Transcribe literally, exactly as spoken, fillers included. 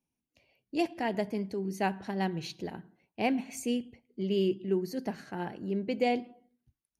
Jekk għadha tintuża bħala mixtla, hemm ħsieb li l-użu tagħha jinbidel?